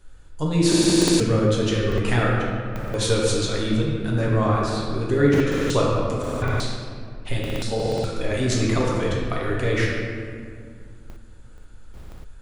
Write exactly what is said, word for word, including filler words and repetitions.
On these, the roads are generally carriage. Their surfaces are even and they rise with a very gentle slope up the flanks. Hence, all they are easily cultivated by irrigation.